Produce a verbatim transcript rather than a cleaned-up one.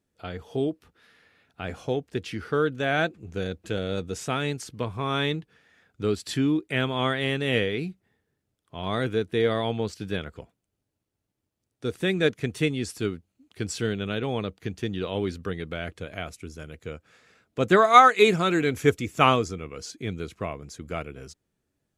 I hope, I hope that you heard that, that uh, the science behind those two mRNA are that they are almost identical. The thing that continues to concern, and I don't want to continue to always bring it back to AstraZeneca, but there are eight hundred fifty thousand of us in this province who got it as